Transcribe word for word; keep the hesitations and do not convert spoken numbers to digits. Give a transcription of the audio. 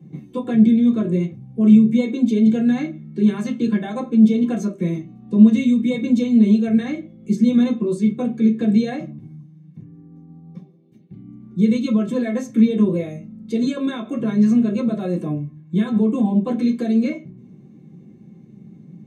तो कंटिन्यू कर दें। और यूपीआई पिन चेंज करना है तो यहाँ से टिक हटाकर पिन चेंज कर सकते हैं। तो मुझे यूपीआई पिन चेंज नहीं करना है, इसलिए मैंने प्रोसीड पर क्लिक कर दिया है। ये देखिए वर्चुअल एड्रेस क्रिएट हो गया है। चलिए अब मैं आपको ट्रांजेक्शन करके बता देता हूँ। यहाँ गो टू होम पर क्लिक करेंगे।